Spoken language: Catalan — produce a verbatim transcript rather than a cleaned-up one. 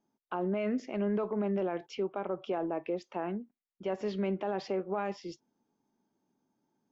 Almenys en un document de l'arxiu parroquial d'aquest any ja s'esmenta la seua existència.